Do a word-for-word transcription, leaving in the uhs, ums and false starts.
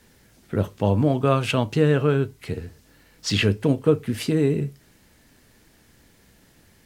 Pleure pas, mon gars Jean-Pierre, que si je ton cocufier.